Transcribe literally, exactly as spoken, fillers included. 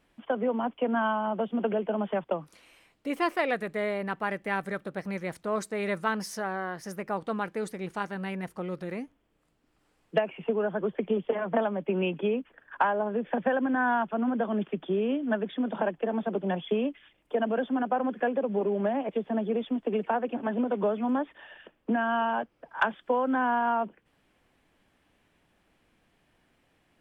στα δύο μάτς και να δώσουμε τον καλύτερο μας σε αυτό. Τι θα θέλατε να πάρετε αύριο από το παιχνίδι αυτό, ώστε η ρεβάνς στις δεκαοκτώ Μαρτίου στην Γλυφάδα να είναι ευκολότερη? Εντάξει, σίγουρα θα ακουστεί κλισέ αν θέλαμε τη νίκη, αλλά θα θέλαμε να φανούμε ανταγωνιστικοί, να δείξουμε το χαρακτήρα μας από την αρχή και να μπορέσουμε να πάρουμε ό,τι καλύτερο μπορούμε, έτσι ώστε να γυρίσουμε στην Γλυφάδα και μαζί με τον κόσμο μας να, ας πω, να...